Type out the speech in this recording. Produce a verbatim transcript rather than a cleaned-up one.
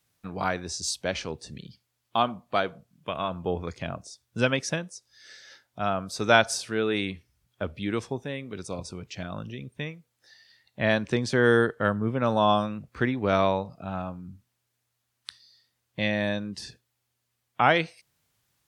and why this is special to me on by on both accounts. Does that make sense? Um, so that's really a beautiful thing, but it's also a challenging thing. And things are, are moving along pretty well. Um, and I